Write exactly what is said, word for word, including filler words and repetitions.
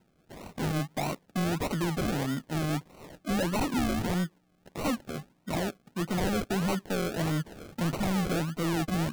and that needs to be done, and you know, that means helpful, right? We can always be helpful in, in terms of the